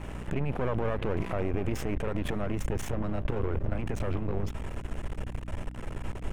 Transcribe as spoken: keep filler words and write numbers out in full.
Primii colaboratori ai revistei tradiționaliste Semănătorul, înainte să ajungă un